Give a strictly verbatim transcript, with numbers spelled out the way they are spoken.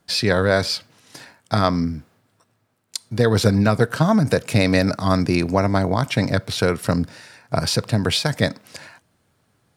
C R S, um, there was another comment that came in on the What Am I Watching episode from uh, September second.